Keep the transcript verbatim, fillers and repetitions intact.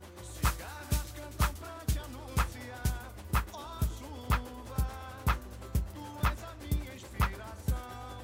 Cigarras cantam pra te anunciar, ó chuva, tu és a minha inspiração.